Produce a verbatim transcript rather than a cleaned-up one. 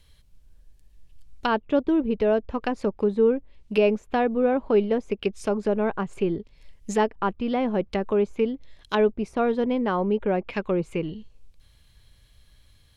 পাত্ৰটোৰ ভিতৰত থকা চকুযোৰ গেংষ্টাৰবোৰৰ শল্যচিকিৎসকজনৰ আছিল, যাক আটিলাই হত্যা কৰিছিল আৰু পিছৰজনে নাওমিক ৰক্ষা কৰিছিল।